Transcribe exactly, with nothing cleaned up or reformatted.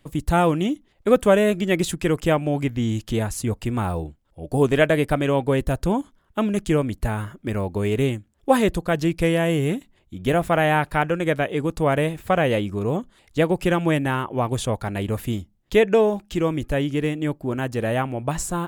Bitauni igutware nginya gicukiro kia mugithi kia Syokimau. Ukuhuthira ndagika mirongo itatu amu ni kilomita mirongo iri. Wahituka J K I A ingira bara ya kando nigetha igutware bara ya iguru ya gukira mwena wa gucoka Nairobi. Kendo kilomita igiri ni ukuona njira ya Mombasa